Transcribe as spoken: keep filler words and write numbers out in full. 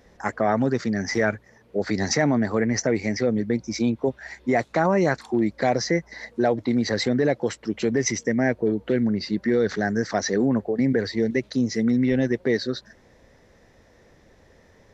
acabamos de financiar o financiamos mejor en esta vigencia dos mil veinticinco y acaba de adjudicarse la optimización de la construcción del sistema de acueducto del municipio de Flandes fase uno con una inversión de quince mil millones de pesos